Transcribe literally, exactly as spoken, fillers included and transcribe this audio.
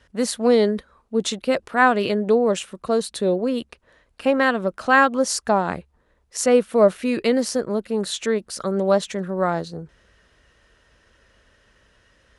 This wind, which had kept Prouty indoors for close to a week, came out of a cloudless sky, save for a few innocent-looking streaks on the western horizon.